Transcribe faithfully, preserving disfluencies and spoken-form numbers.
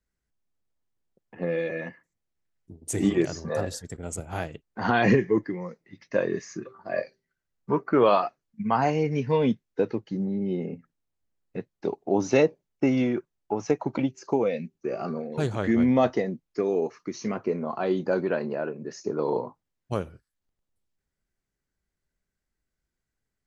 へえ、ぜひ、いいであの、すね。試してみてください。はい。はい、僕も行きたいです。はい。僕は前日本行った時に、えっと、尾瀬っていう、尾瀬国立公園って、あの、はいはいはい。群馬県と福島県の間ぐらいにあるんですけど、はいはい。